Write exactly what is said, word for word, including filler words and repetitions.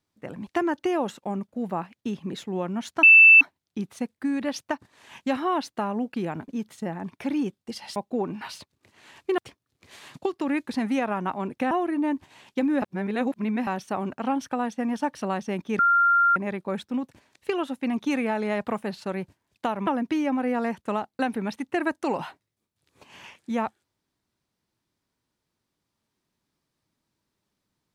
Tämä teos on kuva ihmisluonnosta, itsekkyydestä ja haastaa lukijan itseään kriittisessä kunnassa. Minä Kulttuuri Ykkösen vieraana on Kaurinen ja myöhemmin Hupnimehässä on ranskalaiseen ja saksalaiseen kirjallisuuteen erikoistunut filosofinen kirjailija ja professori Tarmo. Olen Pia-Maria Lehtola. Lämpimästi tervetuloa. Ja